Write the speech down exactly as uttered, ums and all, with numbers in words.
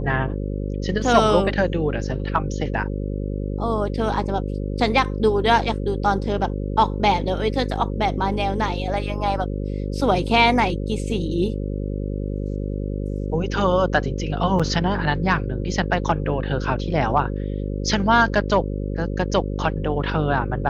นะฉันจะเธอส่งรูปให้เธอดูเดี๋ยวฉันทำเสร็จอะเออเธออาจจะแบบฉันอยากดูด้วยอยากดูตอนเธอแบบออกแบบแล้วเอ้ยเธอจะออกแบบมาแนวไหนอะไรยังไงแบบสวยแค่ไหนกี่สีโอ้ยเธอแต่จริงๆอะเออฉันนะอันนั้นอย่างหนึ่งที่ฉันไปคอนโดเธอคราวที่แล้วอะฉันว่ากระจกกระกระจกคอนโดเธออะมันแบบ